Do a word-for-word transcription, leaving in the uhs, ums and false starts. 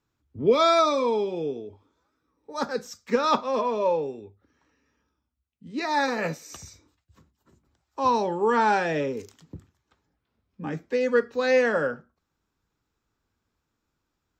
Whoa! Let's go! Yes! All right. My favorite player.